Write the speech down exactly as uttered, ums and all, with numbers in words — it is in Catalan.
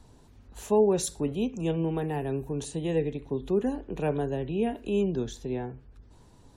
Fou escollit i el nomenaren conseller d'Agricultura, Ramaderia i Indústria.